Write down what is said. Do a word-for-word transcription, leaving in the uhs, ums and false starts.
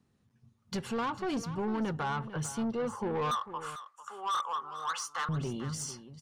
The flower is borne above a single whorl of four or more stem leaves.